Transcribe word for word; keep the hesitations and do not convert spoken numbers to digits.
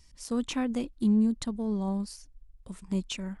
Such are the immutable laws of nature.